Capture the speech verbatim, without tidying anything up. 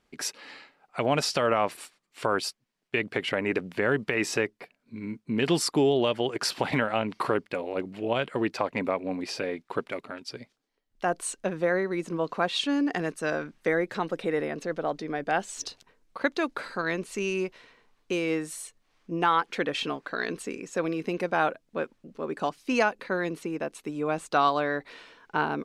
I want to start off first, big picture. I need a very basic middle school level explainer on crypto. Like, what are we talking about when we say cryptocurrency? That's a very reasonable question, and it's a very complicated answer, but I'll do my best. Cryptocurrency is not traditional currency. So when you think about what, what we call fiat currency, that's the U S dollar, um,